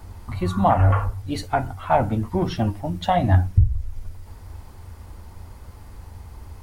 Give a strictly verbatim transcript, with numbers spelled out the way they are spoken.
His mother is an Harbin Russian from China.